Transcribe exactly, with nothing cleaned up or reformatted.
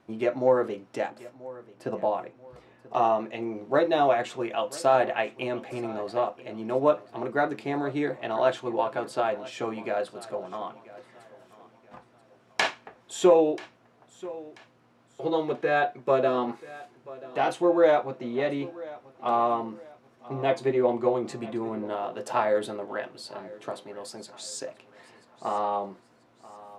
You get more of a depth to the body. Um, and right now, actually, outside, I am painting those up. And you know what? I'm going to grab the camera here, and I'll actually walk outside and show you guys what's going on. So, so hold on with that. But um, that's where we're at with the Yeti. Um, next video, I'm going to be doing uh, the tires and the rims. And trust me, those things are sick. Um,